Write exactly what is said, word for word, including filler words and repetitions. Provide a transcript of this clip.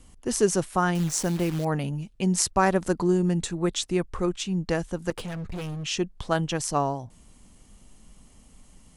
This is a fine Sunday morning, in spite of the gloom into which the approaching death of the campaign should plunge us all.